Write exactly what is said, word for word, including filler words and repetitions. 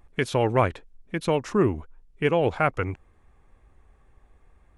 It's all right. It's all true. It all happened.